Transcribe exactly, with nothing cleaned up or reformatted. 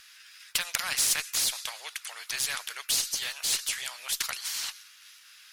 Kendra et Seth sont en route pour le désert de l'Obsidienne situé en Australie.